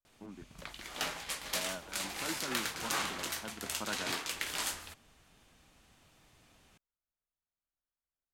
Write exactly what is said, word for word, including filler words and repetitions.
قوم بيه. آه، مسلسل مصري لو تحب تتفرج عليه.